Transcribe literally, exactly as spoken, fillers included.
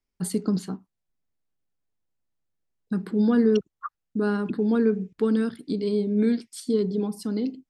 C'est comme ça. Bah, Pour moi, le, bah, pour moi, le bonheur, il est multidimensionnel.